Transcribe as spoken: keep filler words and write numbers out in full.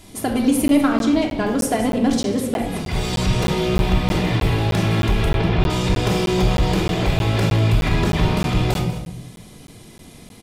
questa bellissima immagine dallo stand di Mercedes-Benz.